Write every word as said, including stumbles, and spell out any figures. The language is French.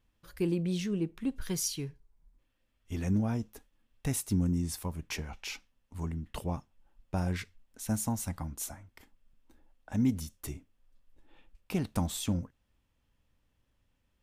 que les bijoux les plus précieux. Ellen White, Testimonies for the Church, volume trois, page cinq cent cinquante-cinq. À méditer. Quelle tension!